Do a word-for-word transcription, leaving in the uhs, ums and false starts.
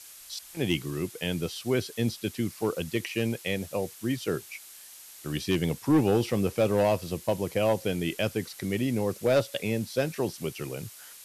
Sanity Group and the Swiss Institute for Addiction and Health Research. After receiving approvals from the Federal Office of Public Health and the Ethics Committee, Northwest and Central Switzerland,